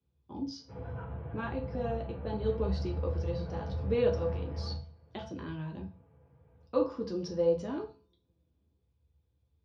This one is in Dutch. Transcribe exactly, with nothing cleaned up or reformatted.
Maar ik, uh, ik ben heel positief over het resultaat. Dus probeer dat ook eens. Echt een aanrader. Ook goed om te weten.